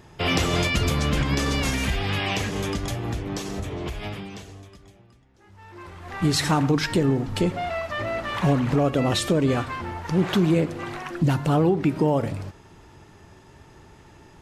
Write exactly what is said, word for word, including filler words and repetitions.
Iz Hamburške luke on brodom Astoria putuje na palubi gore.